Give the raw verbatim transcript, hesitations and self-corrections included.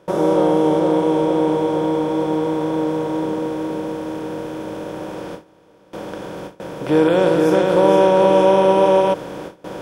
گره